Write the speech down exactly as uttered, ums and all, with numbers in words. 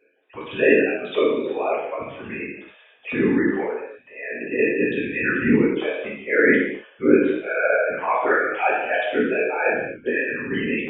Well, today's episode was a lot of fun for me to record it. And it, it's an interview with Jesse Carey, who is uh, an author and a podcaster that I've been reading